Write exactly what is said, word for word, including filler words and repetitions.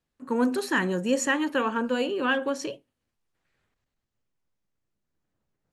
¿Cuántos años? ¿Diez años trabajando ahí o algo así?